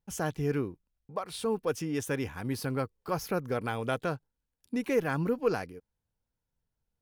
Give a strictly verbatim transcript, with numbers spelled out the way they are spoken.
साथीहरू वर्षौँपछि यसरी हामीसँग कसरत गर्न आउँदा त निकै राम्रो पो लाग्यो।